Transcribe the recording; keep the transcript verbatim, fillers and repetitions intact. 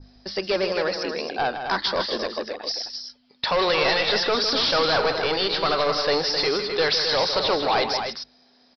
It's the giving and the receiving of actual physical gifts. Totally, and it just goes to show that within each one of those things too, there's still such a wide